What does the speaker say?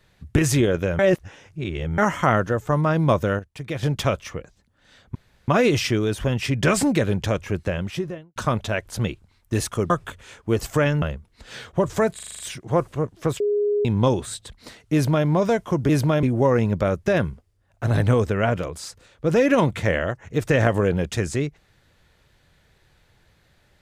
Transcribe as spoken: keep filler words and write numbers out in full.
busier than him or harder for my mother to get in touch with. My issue is when she doesn't get in touch with them, she then contacts me. This could work with friends. What frets, what frustrates me most is my mother could be is my worrying about them, and I know they're adults, but they don't care if they have her in a tizzy.